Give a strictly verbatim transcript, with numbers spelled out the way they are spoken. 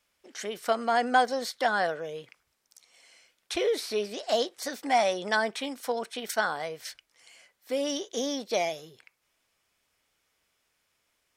Entry from my mother's diary. Tuesday the eighth of May nineteen forty-five. V E Day.